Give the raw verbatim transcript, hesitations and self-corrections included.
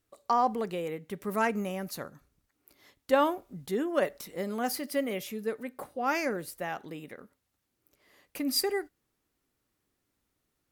obligated to provide an answer. Don't do it unless it's an issue that requires that leader. Consider